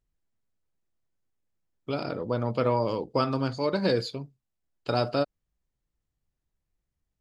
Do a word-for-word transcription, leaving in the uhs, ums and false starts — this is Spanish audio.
Claro, bueno, pero cuando mejores eso, trata